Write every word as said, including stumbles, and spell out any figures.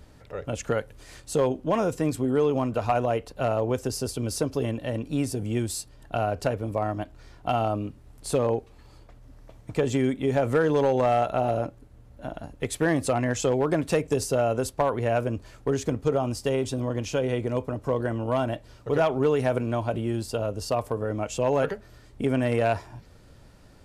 Right. That's correct. So one of the things we really wanted to highlight uh, with the system is simply an, an ease of use uh, type environment. Um, so because you, you have very little uh, uh, uh, experience on here, so we're going to take this, uh, this part we have and we're just going to put it on the stage, and we're going to show you how you can open a program and run it okay. without really having to know how to use uh, the software very much. So I'll let okay. even a uh,